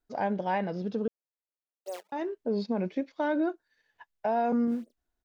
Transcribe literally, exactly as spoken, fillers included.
allem dreien. Also bitte bring ja. ein. Das ist mal eine Typfrage. Ähm,